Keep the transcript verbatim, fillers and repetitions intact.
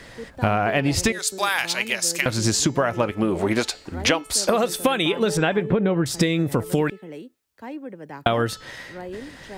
Uh, and he Stinger Splash, I guess, counts as his super athletic move, where he just jumps. Well, it's funny. Listen, I've been putting over Sting for forty hours.